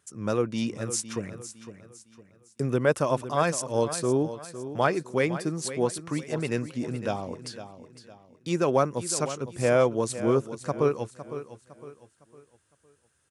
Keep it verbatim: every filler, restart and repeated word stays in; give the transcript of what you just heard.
melody, and strength. In the matter of eyes also, my acquaintance was preeminently endowed. Either one of such a pair was worth a couple of